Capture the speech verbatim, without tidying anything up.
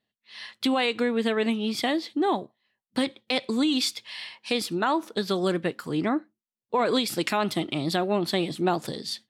Do I agree with everything he says? No. But at least his mouth is a little bit cleaner. Or at least the content is. I won't say his mouth is.